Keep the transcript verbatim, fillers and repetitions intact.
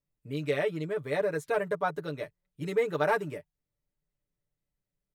நீங்க இனிமே வேற ரெஸ்டாரண்ட்ட பாத்துக்கங்க. இனிமே இங்க வராதீங்க.